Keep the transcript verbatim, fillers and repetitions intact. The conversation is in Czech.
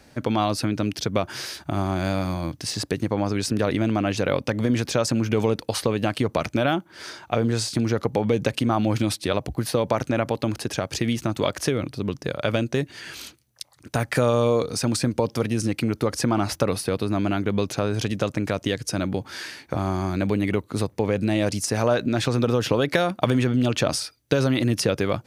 Pomáhal jsem jim tam třeba, uh, ty si zpětně pamatuju, že jsem dělal event manažer, jo, tak vím, že třeba si můžu dovolit oslovit nějakého partnera a vím, že se s tím můžu jako pobavit, taky má možnosti, ale pokud se toho partnera potom chci třeba přivízt na tu akci, no, to byly ty eventy, tak uh, se musím potvrdit s někým, kdo tu akci má na starost. Jo? To znamená, kdo byl třeba ředitel tenkrát té akce nebo, uh, nebo někdo zodpovědný a říct si, hele, našel jsem tady toho člověka a vím, že by měl čas. To je za mě iniciativa.